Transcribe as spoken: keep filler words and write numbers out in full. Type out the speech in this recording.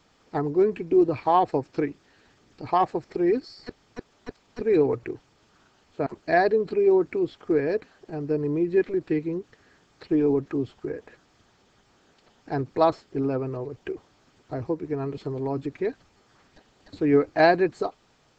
I'm going to do the half of three. The half of three is three over two. So I'm adding three over two squared and then immediately taking three over two squared and plus eleven over two. I hope you can understand the logic here. So you added some